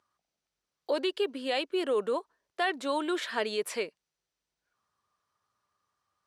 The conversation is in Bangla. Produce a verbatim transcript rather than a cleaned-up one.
ওদিকে ভিআইপি রোডও তার জৌলুস হারিয়েছে।